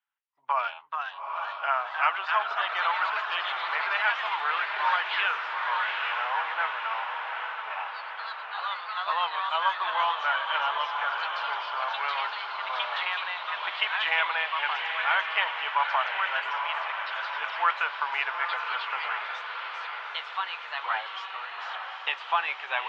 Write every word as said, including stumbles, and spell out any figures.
But uh, I'm just hoping they get over this digging. Maybe they have some really cool ideas for it, you know? You never know. Yeah. I love I love the world, and I, and I love Kevin Eastman, so I'm willing to, uh, keep jamming it. To keep jamming it, and I can't give up on it. I just, it's worth it for me to pick up just for the... It's funny because I write stories. It's funny because I...